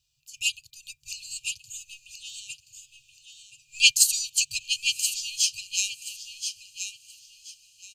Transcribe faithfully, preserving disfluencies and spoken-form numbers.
Тебя никто не полюбит, кроме меня. Нет, все, иди ко мне, нет, солнышко, нет.